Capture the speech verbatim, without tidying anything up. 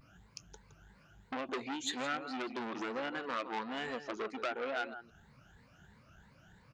ما به هیچ رمز یا دور زدن موانع حفاظتی برای